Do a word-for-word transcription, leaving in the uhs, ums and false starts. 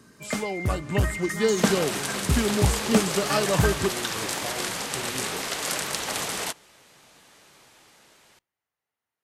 Slow like blunts with yayo. Feel more skins than Idaho.